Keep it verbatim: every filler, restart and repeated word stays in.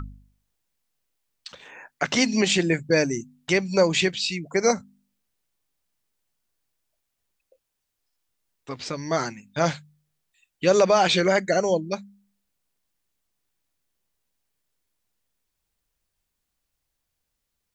اكيد مش اللي في بالي جبنه وشيبسي وكده. طب سمعني ها. يلا بقى عشان الواحد جعان والله.